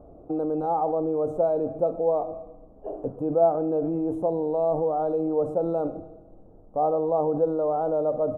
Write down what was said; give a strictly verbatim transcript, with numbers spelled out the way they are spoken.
أن من أعظم وسائل التقوى اتباع النبي صلى الله عليه وسلم. قال الله جل وعلا: لقد